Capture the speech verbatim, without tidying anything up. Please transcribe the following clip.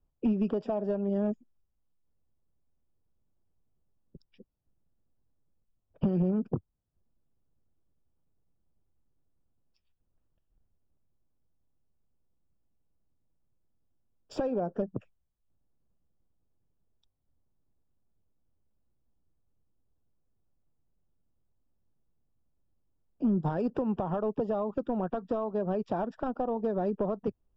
EV का charger नहीं है। हम्म सही बात है। भाई तुम पहाड़ों पे जाओगे तुम अटक जाओगे भाई, चार्ज कहाँ करोगे भाई, बहुत दिक्कत